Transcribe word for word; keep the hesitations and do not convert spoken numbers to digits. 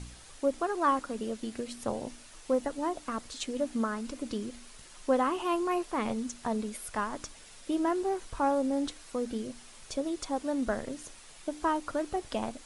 With what alacrity of eager soul, with what aptitude of mind to the deed, would I hang my friend, Undy Scott, the Member of Parliament for the Tillytudlem burghs, if I could but get